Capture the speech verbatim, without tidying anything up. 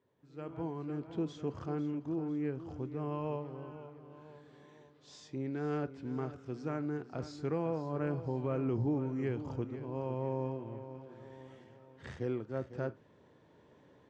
زبان تو سخنگوی خدا، سینه‌ات مخزن اسرار هو الهوی خدا. خلقتت